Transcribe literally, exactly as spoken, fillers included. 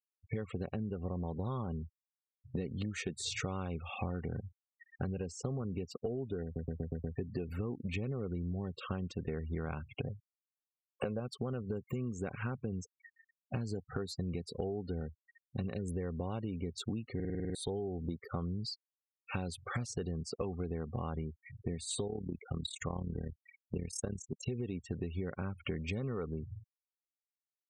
prepare for the end of Ramadan, that you should strive harder. And that as someone gets older, to devote generally more time to their hereafter. And that's one of the things that happens as a person gets older, and as their body gets weaker, soul becomes, has precedence over their body. Their soul becomes stronger. Their sensitivity to the hereafter generally